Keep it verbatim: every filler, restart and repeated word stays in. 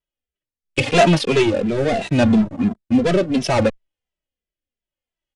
اخلاء مسؤوليه، اللي هو احنا بن... مجرد بنساعدك.